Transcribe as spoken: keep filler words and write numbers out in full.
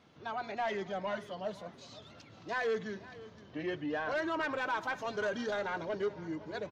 Na one na ye gi am oiso oiso. Nya ye gi. Do ye bia. When you remember about five hundred here na na one dey ku ye ku.